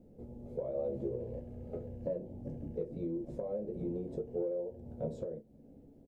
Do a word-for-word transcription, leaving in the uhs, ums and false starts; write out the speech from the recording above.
while I'm doing it. And if you find that you need to oil, I'm sorry,